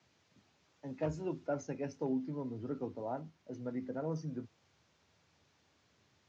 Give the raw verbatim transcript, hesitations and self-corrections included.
En cas d'adoptar-se aquesta última mesura cautelar, es meritaran les indemnitzacions.